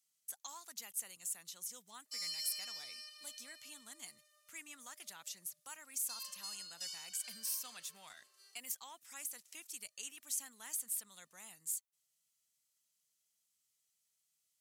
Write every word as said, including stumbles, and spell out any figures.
It's all the jet-setting essentials you'll want for your next getaway, like European linen, premium luggage options, buttery soft Italian leather bags, and so much more. And is all priced at fifty to eighty percent less than similar brands.